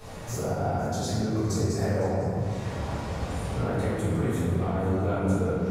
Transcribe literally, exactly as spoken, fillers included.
uh, just in the look to his head on. When I came to briefing, I learned that